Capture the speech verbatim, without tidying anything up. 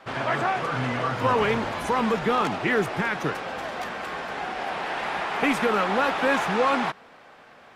Throwing from the gun, here's Patrick. He's going to let this one